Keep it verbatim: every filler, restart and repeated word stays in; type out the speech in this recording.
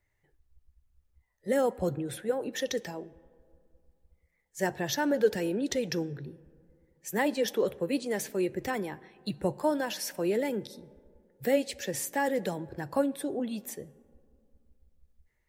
Leo podniósł ją i przeczytał. Zapraszamy do tajemniczej dżungli. Znajdziesz tu odpowiedzi na swoje pytania i pokonasz swoje lęki. Wejdź przez stary dąb na końcu ulicy.